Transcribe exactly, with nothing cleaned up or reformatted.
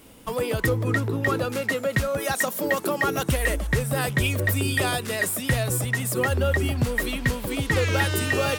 Àwọn èèyàn tó burúkú wọn lọ méje méje ó yà sọ fún wọn kán máa lọ kẹrẹ. Is that gifty and S C S C this one no be movie movie tó bá ti wọ́